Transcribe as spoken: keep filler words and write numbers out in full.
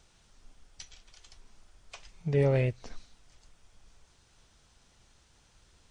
delete